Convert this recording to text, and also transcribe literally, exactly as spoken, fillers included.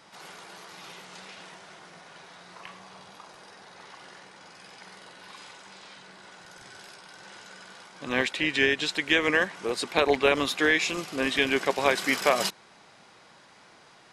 And there's T J just a giving her. That's a pedal demonstration. Then he's going to do a couple high-speed passes.